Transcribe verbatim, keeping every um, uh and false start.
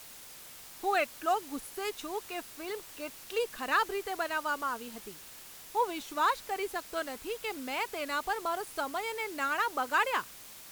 હું એટલો ગુસ્સે છું કે ફિલ્મ કેટલી ખરાબ રીતે બનાવવામાં આવી હતી. હું વિશ્વાસ કરી શકતો નથી કે મેં તેના પર મારો સમય અને નાણાં બગાડ્યા.